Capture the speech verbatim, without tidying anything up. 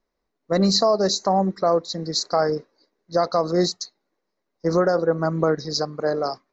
When he saw the storm clouds in the sky Jaka wished he would have remembered his umbrella.